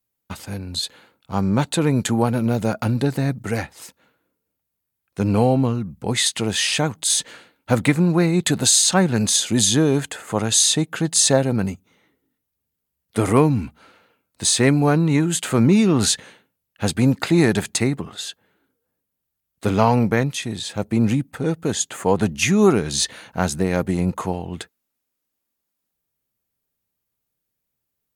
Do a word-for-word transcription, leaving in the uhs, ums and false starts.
Athens are muttering to one another under their breath. The normal boisterous shouts have given way to the silence reserved for a sacred ceremony. The room, the same one used for meals, has been cleared of tables. The long benches have been repurposed for the jurors, as they are being called.